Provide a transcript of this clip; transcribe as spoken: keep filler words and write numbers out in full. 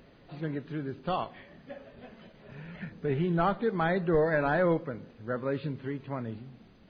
He's going to get through this talk. But he knocked at my door and I opened. Revelation three twenty.